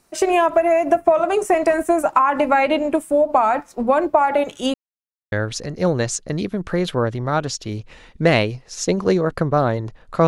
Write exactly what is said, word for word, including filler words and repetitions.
question यहाँ पर है, the following sentences are divided into four parts, one part in each nerves and illness and even praiseworthy modesty may, singly or combined, cause